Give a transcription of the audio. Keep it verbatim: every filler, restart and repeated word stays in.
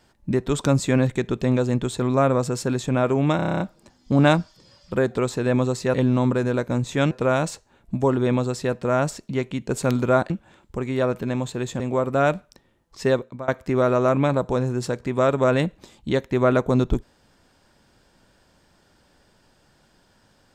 De tus canciones que tú tengas en tu celular vas a seleccionar una, una, retrocedemos hacia el nombre de la canción, atrás, volvemos hacia atrás y aquí te saldrá, porque ya la tenemos seleccionada en guardar, se va a activar la alarma, la puedes desactivar, ¿vale? Y activarla cuando tú